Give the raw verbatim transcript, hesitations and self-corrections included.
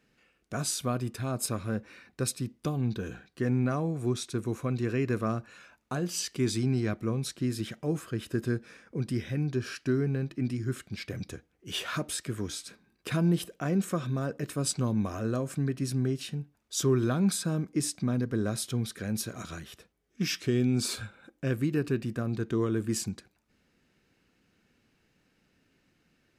Das war die Tatsache, dass die Donde genau wusste, wovon die Rede war, als Gesine Jablonski sich aufrichtete und die Hände stöhnend in die Hüften stemmte. »Ich hab's gewusst. Kann nicht einfach mal etwas normal laufen mit diesem Mädchen? So langsam ist meine Belastungsgrenze erreicht.« »Ich kenn's«, erwiderte die Tante Dorle wissend.